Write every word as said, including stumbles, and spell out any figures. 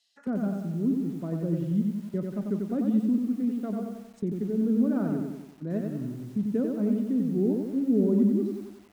atrasasse muito, os pais da Gi iam ficar preocupadíssimos porque a gente estava sempre no mesmo horário, né? Então, a gente pegou um ônibus